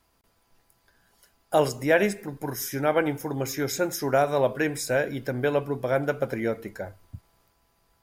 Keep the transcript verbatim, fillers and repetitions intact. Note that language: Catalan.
Els diaris proporcionaven informació censurada a la premsa i també a la propaganda patriòtica.